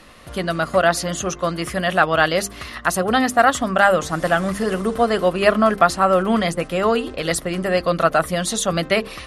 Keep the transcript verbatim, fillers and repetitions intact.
Haciendo mejoras en sus condiciones laborales, aseguran estar asombrados ante el anuncio del Grupo de Gobierno el pasado lunes de que hoy el expediente de contratación se somete